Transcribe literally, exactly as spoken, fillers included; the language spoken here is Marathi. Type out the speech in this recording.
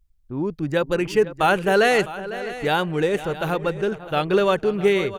तू तुझ्या परीक्षेत पास झालायस, त्यामुळे स्वतःबद्दल चांगलं वाटून घे.